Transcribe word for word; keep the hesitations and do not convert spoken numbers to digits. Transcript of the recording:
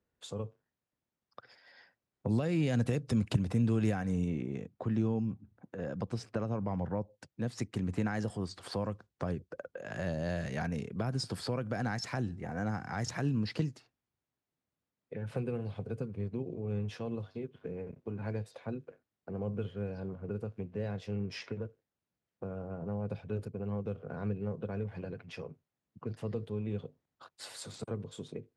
بصراحة. والله انا تعبت من الكلمتين دول يعني كل يوم. آه، بتصل ثلاث اربع مرات نفس الكلمتين، عايز اخد استفسارك. طيب آه، يعني بعد استفسارك بقى انا عايز حل، يعني انا عايز حل مشكلتي. يا فندم أنا حضرتك بهدوء وإن شاء الله خير، آه، كل حاجة هتتحل. أنا مقدر آه، إن حضرتك متضايق عشان المشكلة، فأنا وعد حضرتك إن أنا هقدر أعمل اللي أنا أقدر عليه وأحلها لك إن شاء الله. ممكن تفضل تقول لي استفسارك بخصوص إيه؟